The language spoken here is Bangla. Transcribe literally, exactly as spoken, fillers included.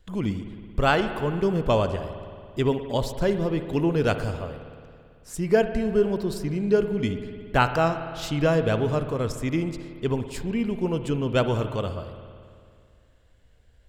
গুলি প্রায়ই কন্ডোমে পাওয়া যায় এবং অস্থায়ীভাবে কোলনে রাখা হয়। সিগার টিউবের মতো সিলিন্ডারগুলি টাকা, শিরায় ব্যবহার করার সিরিঞ্জ এবং ছুরি লুকোনোর জন্য ব্যবহার করা হয়।